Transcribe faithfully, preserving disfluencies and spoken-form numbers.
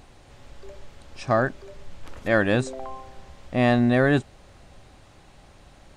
chart. There it is. And there it is.